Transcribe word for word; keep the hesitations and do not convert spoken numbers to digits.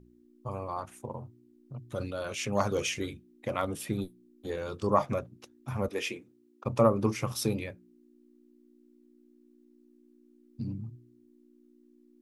اه عارفه. كان ألفين وواحد وعشرين كان عامل فيه دور احمد احمد لاشين. كان طالع بدور شخصين يعني. مم.